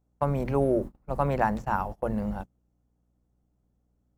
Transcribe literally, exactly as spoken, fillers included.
ก็มีลูกแล้วก็มีหลานสาวคนหนึ่งครับ